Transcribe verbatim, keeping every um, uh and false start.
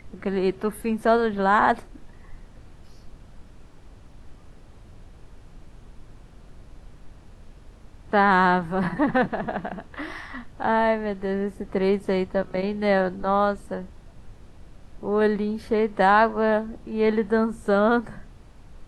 Aquele tufinho só dos lados. Tava. Ai, meu Deus, esse três aí também, né? Nossa, o olhinho cheio d'água e ele dançando.